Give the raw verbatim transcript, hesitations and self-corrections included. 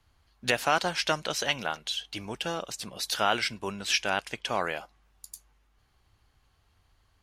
Der Vater stammt aus England, die Mutter aus dem australischen Bundesstaat Victoria.